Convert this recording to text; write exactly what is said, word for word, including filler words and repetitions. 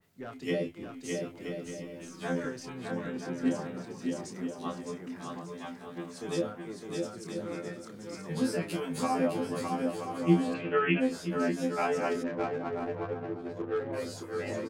You have to get, you have to get this person is one person is one person is